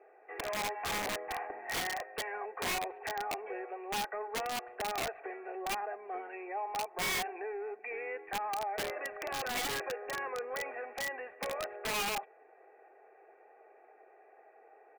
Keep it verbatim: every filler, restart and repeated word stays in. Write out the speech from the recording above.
Hat down, cross town, living like a rock star. Spend a lot of money on my brand new guitar. Baby's got a habit, diamond rings and Fendi sports bra.